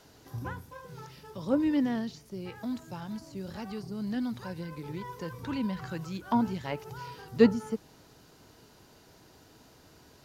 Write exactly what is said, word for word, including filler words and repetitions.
Remue-ménage, c'est Ondes Femmes sur Radio Zone quatre-vingt-treize virgule huit tous les mercredis en direct de dix-sept heures.